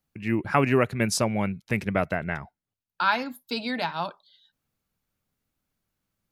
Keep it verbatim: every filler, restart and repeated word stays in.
would you, how would you recommend someone thinking about that now? I figured out